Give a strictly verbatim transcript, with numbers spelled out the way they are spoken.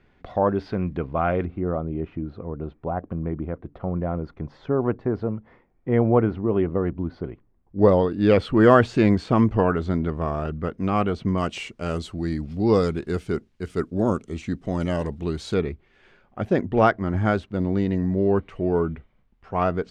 partisan divide here on the issues, or does Blackmun maybe have to tone down his conservatism in what is really a very blue city? Well, yes, we are seeing some partisan divide, but not as much as we would if it if it weren't, as you point out, a blue city. I think Blackmun has been leaning more toward private